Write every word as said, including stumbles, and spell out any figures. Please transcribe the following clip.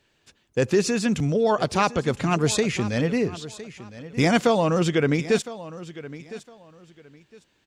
that this isn't more a topic of conversation than it is. The N F L owners are going to meet this.